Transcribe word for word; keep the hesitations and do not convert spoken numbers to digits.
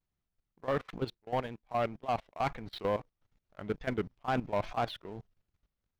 Roth was born in Pine Bluff, Arkansas, and attended Pine Bluff High School.